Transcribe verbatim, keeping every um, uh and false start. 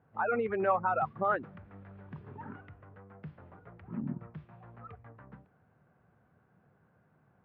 I don't even know how to hunt.